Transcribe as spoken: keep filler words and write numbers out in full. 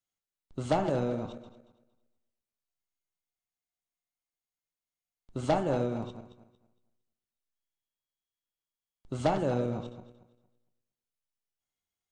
valeur, valeur, valeur.